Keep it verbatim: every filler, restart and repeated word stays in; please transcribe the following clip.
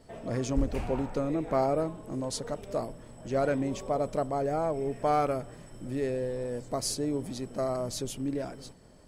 da região metropolitana para a nossa capital, diariamente para trabalhar ou para é, passeio ou visitar seus familiares.